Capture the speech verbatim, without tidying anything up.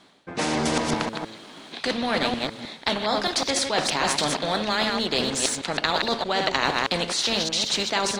Good morning, and welcome to this webcast on online meetings from Outlook Web App in Exchange two thousand